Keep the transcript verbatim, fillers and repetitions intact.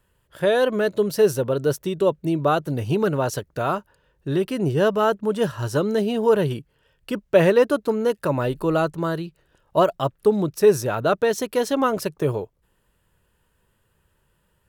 खैर मैं तुमसे ज़बरदस्ती तो अपनी बात नहीं मनवा सकता, लेकिन यह बात मुझे हज़म नहीं हो रही कि पहले तो तुमने कमाई को लात मारी और अब तुम मुझसे ज़्यादा पैसे कैसे माँग सकते हो।